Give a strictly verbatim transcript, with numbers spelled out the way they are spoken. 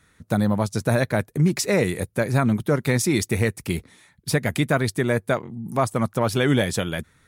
Niin mä vastasin tähän eka, että miksi ei, että sehän on törkeän siisti hetki sekä kitaristille että vastaanottavaiselle yleisölle.